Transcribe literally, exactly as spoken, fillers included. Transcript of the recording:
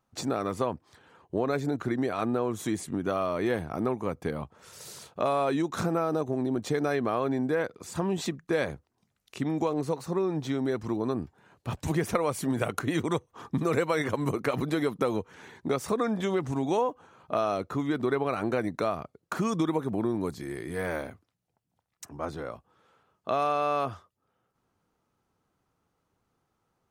않아서 원하시는 그림이 안 나올 수 있습니다. 예, 안 나올 것 같아요. 아, 육일일공님은 제 나이 마흔인데 삼십 대 김광석 서른 즈음에 부르고는 바쁘게 살아왔습니다. 그 이후로 노래방에 가본 적이 없다고. 그러니까 서른 즈음에 부르고 아, 그 위에 노래방을 안 가니까 그 노래밖에 모르는 거지. 예, 맞아요. 아,